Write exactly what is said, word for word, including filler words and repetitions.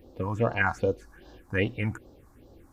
Those are assets. They increase